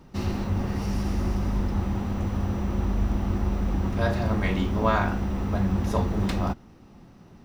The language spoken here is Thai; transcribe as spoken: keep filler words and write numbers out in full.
แล้วทำไงดีเพราะว่ามันส่งพรุ่งนี้ว่า